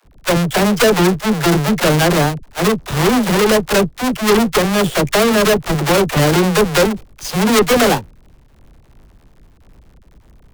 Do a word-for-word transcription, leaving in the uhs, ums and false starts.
पंचांच्या भोवती गर्दी करणाऱ्या आणि फाऊल झालेल्या प्रत्येक वेळी त्यांना सतावणाऱ्या फुटबॉल खेळाडूंबद्दल सूर येते मला.